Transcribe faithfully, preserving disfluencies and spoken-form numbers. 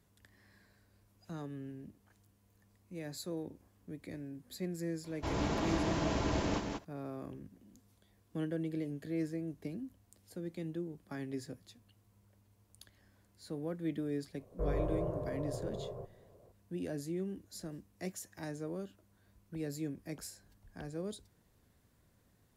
um yeah, so we can, since there's like an increasing um, monotonically increasing thing, so we can do binary search. So what we do is, like, while doing binary search, we assume some x as our we assume x as our